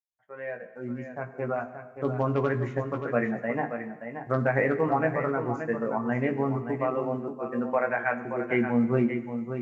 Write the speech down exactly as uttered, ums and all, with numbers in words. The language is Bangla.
আসলে আর ওই নিঃস্বার্থে বা চোখ বন্ধ করে বিশ্বাস করতে পারি না, তাই না? কারণ দেখা এরকম অনেক ঘটনা ঘটছে যে অনলাইনে বন্ধু খুব ভালো বন্ধু কিন্তু পরে দেখা যাচ্ছে যে সেই বন্ধুই